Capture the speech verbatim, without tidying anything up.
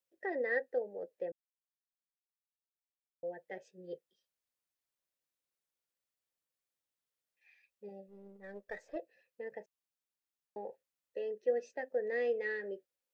かなと思って、私に。えー、なんかせ、なんか勉強したくないな、み